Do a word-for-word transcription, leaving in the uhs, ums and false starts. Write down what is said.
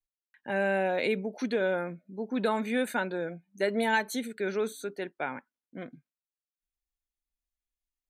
euh, et beaucoup de beaucoup d'envieux, enfin de d'admiratifs que j'ose sauter le pas. Ouais. Mm.